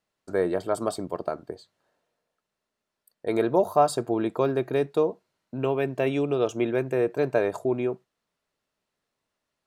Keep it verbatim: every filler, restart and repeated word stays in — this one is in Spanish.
de ellas, las más importantes. En el BOJA se publicó el decreto noventa y uno barra dos mil veinte de treinta de junio